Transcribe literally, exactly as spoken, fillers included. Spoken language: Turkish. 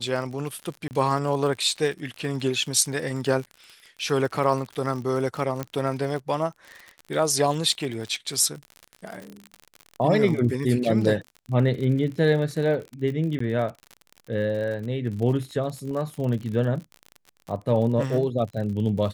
Yani bunu tutup bir bahane olarak işte ülkenin gelişmesinde engel, şöyle karanlık dönem, böyle karanlık dönem demek bana biraz yanlış geliyor açıkçası. Yani Aynı bilmiyorum, bu benim görüşteyim ben fikrim de. de. Hani İngiltere mesela dediğin gibi ya, e, neydi Boris Johnson'dan sonraki dönem, hatta ona Hı hı. o zaten bunun baş